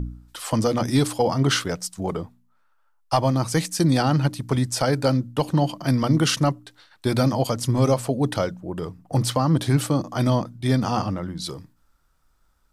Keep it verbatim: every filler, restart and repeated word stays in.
von seiner Ehefrau angeschwärzt wurde. Aber nach sechzehn Jahren hat die Polizei dann doch noch einen Mann geschnappt, der dann auch als Mörder verurteilt wurde. Und zwar mit Hilfe einer D N A-Analyse.